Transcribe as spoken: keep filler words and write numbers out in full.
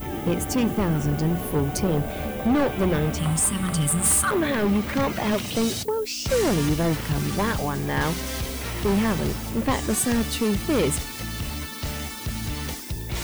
It's two thousand fourteen, not the nineteen seventies, and somehow you can't help think, well, surely you've overcome that one now. We haven't. In fact, the sad truth is,